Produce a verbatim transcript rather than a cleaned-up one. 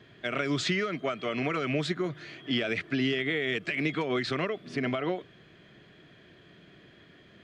Reducido en cuanto a número de músicos y a despliegue técnico y sonoro, sin embargo,